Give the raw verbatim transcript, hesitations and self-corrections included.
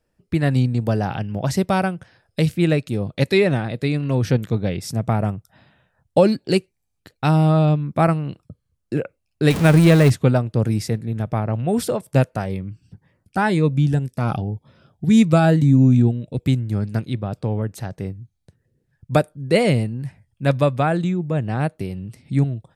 pinaniniwalaan mo. Kasi parang, I feel like yo, ito yun ah, ito yung notion ko guys, na parang, all, like, um, parang, like, na-realize ko lang to recently na parang most of the time, tayo bilang tao, we value yung opinion ng iba towards atin. But then, nabavalue ba natin yung